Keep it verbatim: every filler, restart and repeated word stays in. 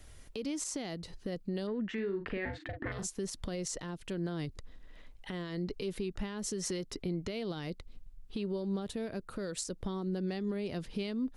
It is said that no Jew cares to pass this place after night, and if he passes it in daylight, he will mutter a curse upon the memory of him